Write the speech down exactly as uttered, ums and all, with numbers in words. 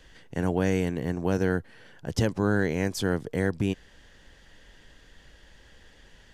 in a way, and, and whether a temporary answer of Airbnb